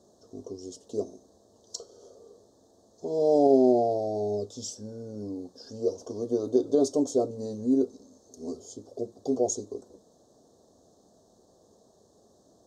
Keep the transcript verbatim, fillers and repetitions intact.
comme je vous expliquais, en, en tissu ou cuir, ce que vous voyez, dès, dès l'instant que c'est imbibé d'huile, ouais, c'est pour compenser, quoi.